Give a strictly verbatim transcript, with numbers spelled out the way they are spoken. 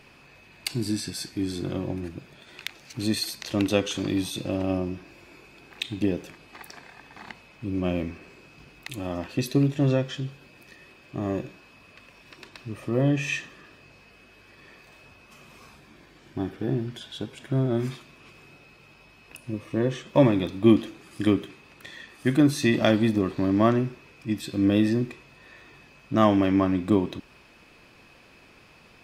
this is, is uh, this transaction is um, get in my uh, history transaction. Uh, refresh. My friends, subscribe. Refresh. Oh my god, good, good. You can see I withdrew my money. It's amazing. Now my money go to